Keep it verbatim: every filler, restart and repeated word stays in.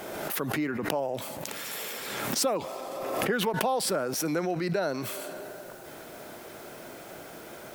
from Peter to Paul. So, here's what Paul says, and then we'll be done.